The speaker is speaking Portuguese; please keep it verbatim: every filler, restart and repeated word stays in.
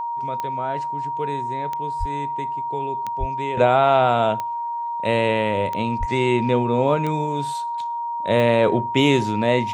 matemáticos de, por exemplo, você ter que colo- ponderar é, entre neurônios é, o peso, né,